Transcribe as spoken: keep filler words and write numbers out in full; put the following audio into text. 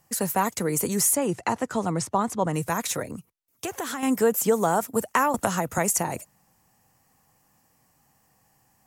with factories that use safe, ethical, and responsible manufacturing. Get the high-end goods you'll love without the high price tag.